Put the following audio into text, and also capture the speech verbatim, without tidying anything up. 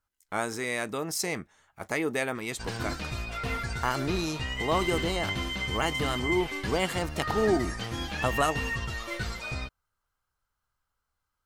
אז אדון סם, אתה יודע למה יש פה פקק? אני לא יודע. רדיו אמרו רכב תקוע. אבל...